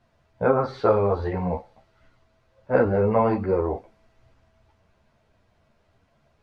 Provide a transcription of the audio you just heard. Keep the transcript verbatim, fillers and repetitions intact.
Ad s-ssaɣeɣ azimu, ad rnuɣ igaru.